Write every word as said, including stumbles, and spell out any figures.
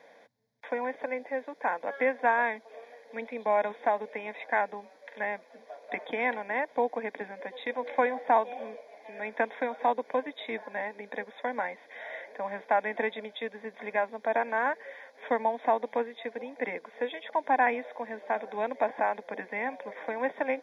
Foi um excelente resultado. Apesar, muito embora o saldo tenha ficado, né, pequeno, né, pouco representativo, foi um saldo, no entanto, foi um saldo positivo, né, de empregos formais. Então, o resultado entre admitidos e desligados no Paraná formou um saldo positivo de emprego. Se a gente comparar isso com o resultado do ano passado, por exemplo, foi um excelente